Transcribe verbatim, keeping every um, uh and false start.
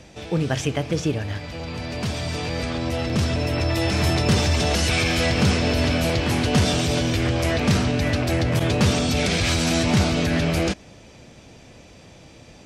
Universitat de Girona.